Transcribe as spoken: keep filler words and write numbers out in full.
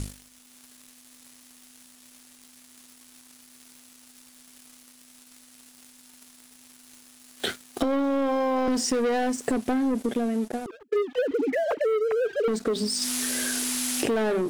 Oh, se hubiera escapado por la ventana. Las cosas... Claro.